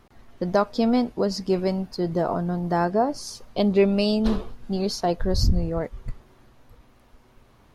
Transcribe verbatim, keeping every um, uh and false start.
The document was given to the Onondagas and remained near Sychrus, New York.